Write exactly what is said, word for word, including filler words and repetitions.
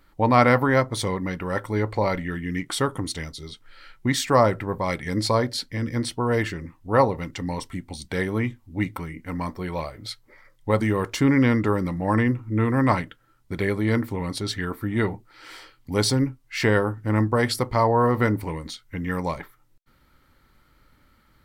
While not every episode may directly apply to your unique circumstances, we strive to provide insights and inspiration relevant to most people's daily, weekly, and monthly lives. Whether you're tuning in during the morning, noon, or night, the Daily Influence is here for you. Listen, share, and embrace the power of influence in your life.